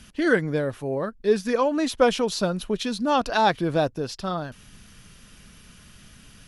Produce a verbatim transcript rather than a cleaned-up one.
Hearing, therefore, is the only special sense which is not active at this time.